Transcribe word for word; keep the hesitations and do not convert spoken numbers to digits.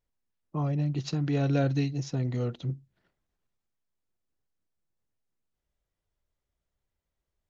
Aynen geçen bir yerlerdeydin sen gördüm.